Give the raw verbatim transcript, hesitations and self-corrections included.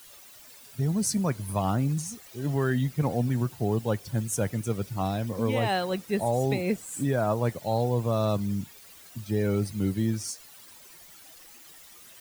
They almost seem like Vines, where you can only record like ten seconds of a time, or yeah, like, like disc all, space. Yeah, like all of um, J O's movies.